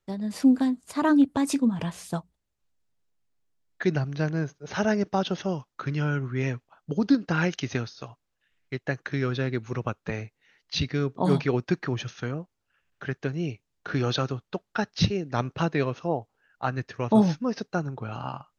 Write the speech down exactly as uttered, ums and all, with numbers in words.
나는 순간 사랑에 빠지고 말았어. 그 남자는 사랑에 빠져서 그녀를 위해 뭐든 다 할 기세였어. 일단 그 여자에게 물어봤대. 지금 여기 어, 어떻게 오셨어요? 그랬더니 그 여자도 똑같이 난파되어서 안에 들어와서 어, 숨어 있었다는 거야.